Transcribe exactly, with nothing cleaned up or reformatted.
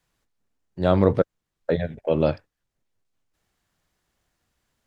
يا عم ربنا يعينك والله.